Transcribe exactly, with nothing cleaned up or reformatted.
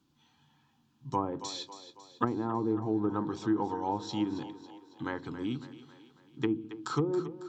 But right now they hold the number three overall seed in the American League. They could